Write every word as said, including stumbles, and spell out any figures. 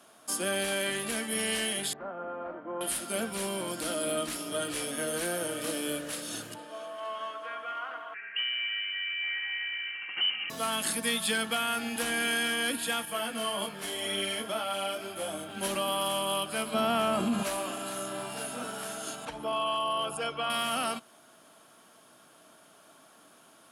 سینه بیشتر گفته بودم ولی وقتی که بنده کفنو میبندم مراقبم مواظبم